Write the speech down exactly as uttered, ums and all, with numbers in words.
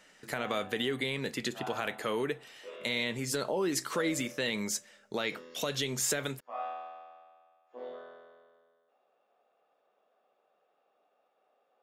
kind of a video game that teaches people how to code. And he's done all these crazy things, like pledging seven